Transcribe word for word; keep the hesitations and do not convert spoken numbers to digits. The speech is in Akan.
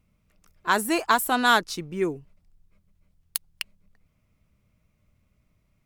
Adze asane akye bio.